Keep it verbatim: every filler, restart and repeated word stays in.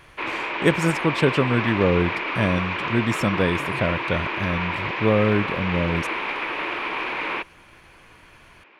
The episode's called Church on Ruby Road, and Ruby Sunday is the character, and Road and Road.